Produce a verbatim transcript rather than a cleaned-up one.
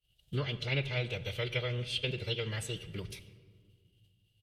Nur ein kleiner Teil der Bevölkerung spendet regelmäßig Blut.